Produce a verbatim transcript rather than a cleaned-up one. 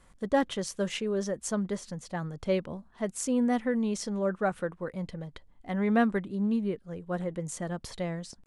The Duchess, though she was at some distance down the table, had seen that her niece and Lord Rufford were intimate, and remembered immediately what had been said upstairs.